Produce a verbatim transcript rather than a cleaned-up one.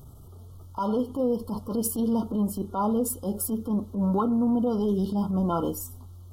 Al este de estas tres islas principales existen un buen número de islas menores.